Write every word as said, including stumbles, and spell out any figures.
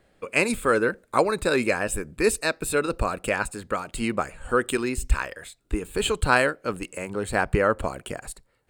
Any further, I want to tell you guys that this episode of the podcast is brought to you by Hercules Tires, the official tire of the Anglers Happy Hour podcast.